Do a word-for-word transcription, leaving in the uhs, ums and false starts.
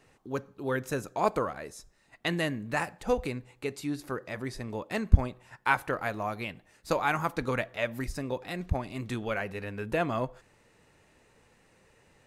with where it says authorize. And then that token gets used for every single endpoint after I log in. So I don't have to go to every single endpoint and do what I did in the demo.